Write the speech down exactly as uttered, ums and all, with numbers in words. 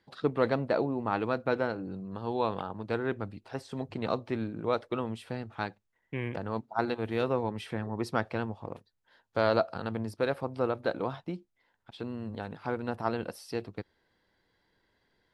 خبرة جامدة قوي ومعلومات، بدل ما هو مع مدرب ما بيتحسه ممكن يقضي الوقت كله مش فاهم حاجة. امم. يعني هو بيتعلم الرياضة وهو مش فاهم، هو بيسمع الكلام وخلاص. فلا، أنا بالنسبة لي أفضل أبدأ لوحدي، عشان يعني حابب إن أنا أتعلم الأساسيات وكده.